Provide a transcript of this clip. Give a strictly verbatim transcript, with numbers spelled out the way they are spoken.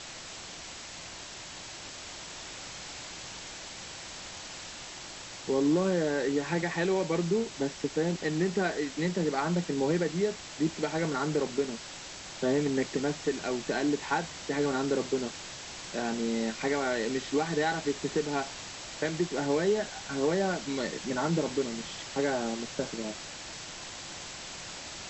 والله هي حاجة حلوة برضو، بس فاهم ان انت ان انت تبقى عندك الموهبة ديت، دي بتبقى حاجة من عند ربنا. فاهم انك تمثل او تقلد حد، دي حاجة من عند ربنا. يعني حاجة ما- مش الواحد يعرف يكتسبها. فاهم؟ دي تبقى هواية هواية م- من عند ربنا، مش حاجة مكتسبة يعني.